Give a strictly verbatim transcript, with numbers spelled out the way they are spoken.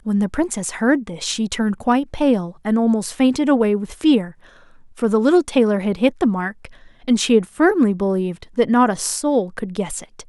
When the princess heard this, she turned quite pale and almost fainted away with fear, for the little tailor had hit the mark, and she had firmly believed that not a soul could guess it.